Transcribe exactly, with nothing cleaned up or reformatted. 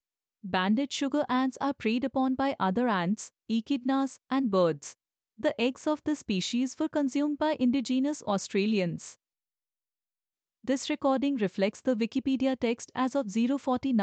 Banded sugar ants are preyed upon by other ants, echidnas, and birds. The eggs of this species were consumed by indigenous Australians. This recording reflects the Wikipedia text as of zero forty-nine